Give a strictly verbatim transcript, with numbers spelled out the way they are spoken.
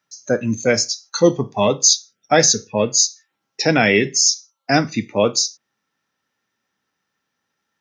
that infest copepods, isopods, ctenids, amphipods,